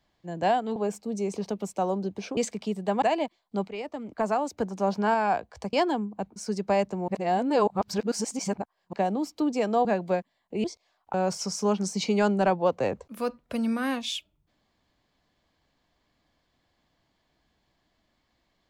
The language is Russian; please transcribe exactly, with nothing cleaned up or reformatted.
Да, ну, в студии, если что, под столом запишу. Есть какие-то дома далее, но при этом, казалось бы, ты должна к такенам, судя по этому, ну, студия, но как бы сложно сочиненно работает. Вот, понимаешь,